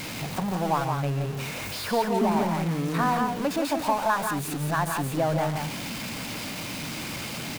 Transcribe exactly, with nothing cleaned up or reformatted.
ต้องระวังในช่วงนี้แหละใช่ไม่ใช่เฉพาะราศีสิงห์ราศีเดียวนะ